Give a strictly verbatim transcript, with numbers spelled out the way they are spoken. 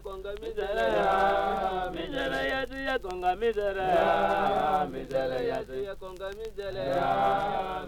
Conga miseria, miseria, tia conga miseria, miseria, tia conga miseria,